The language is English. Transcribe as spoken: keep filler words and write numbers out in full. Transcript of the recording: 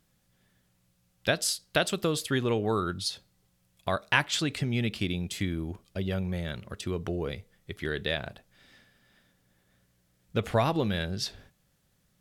That's that's what those three little words are actually communicating to a young man or to a boy if you're a dad. The problem is